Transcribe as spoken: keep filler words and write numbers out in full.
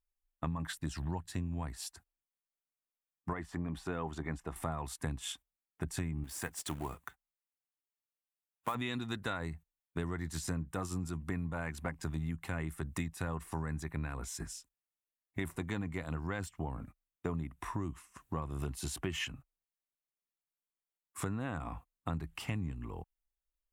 amongst this rotting waste. Bracing themselves against the foul stench, the team sets to work. By the end of the day, they're ready to send dozens of bin bags back to the U K for detailed forensic analysis. If they're going to get an arrest warrant, they'll need proof rather than suspicion. For now, under Kenyan law,